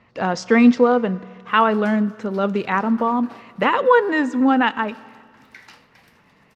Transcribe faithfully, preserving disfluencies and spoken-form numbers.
uh, Strangelove and How I Learned to Love the Atom Bomb. That one is one I, I